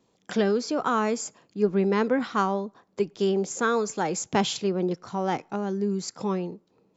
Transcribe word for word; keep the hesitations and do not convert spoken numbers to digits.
Close your eyes, you'll remember how the game sounds like, especially when you collect a loose coin.